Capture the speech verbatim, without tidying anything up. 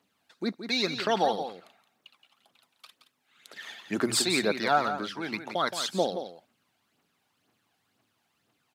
We'd be in trouble. You can see that the island is really quite small.